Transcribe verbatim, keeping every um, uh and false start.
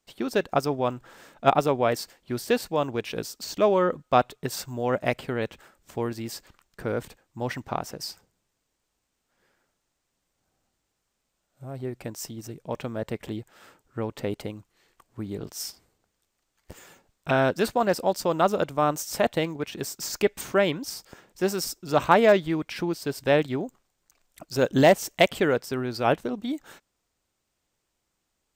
use it. Other one, uh, otherwise, use this one, which is slower but is more accurate for these curved motion passes. Uh, here you can see the automatically rotating wheels. Uh, this one has also another advanced setting, which is skip frames. This is the higher you choose this value, the less accurate the result will be.